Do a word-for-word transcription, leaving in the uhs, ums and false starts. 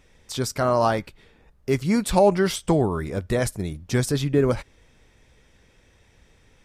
It's just kind of like, if you told your story of destiny just as you did with